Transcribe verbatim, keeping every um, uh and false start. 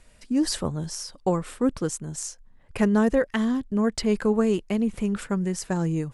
Usefulness or fruitlessness can neither add nor take away anything from this value.